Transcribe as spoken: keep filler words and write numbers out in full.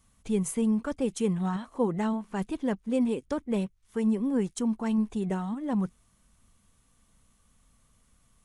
thiền sinh có thể chuyển hóa khổ đau và thiết lập liên hệ tốt đẹp với những người chung quanh thì đó là một